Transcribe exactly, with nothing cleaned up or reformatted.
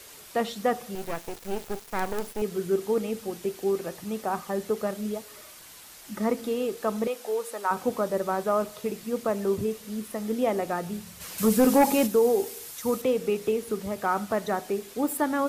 तशद्दद किए जाते थे। कुछ सालों से बुजुर्गों ने पोते को रखने का हल तो कर लिया। घर के कमरे को सलाखों का दरवाज़ा और खिड़कियों पर लोहे की संगलियां लगा दी। बुजुर्गों के दो छोटे बेटे सुबह काम पर जाते। उस समय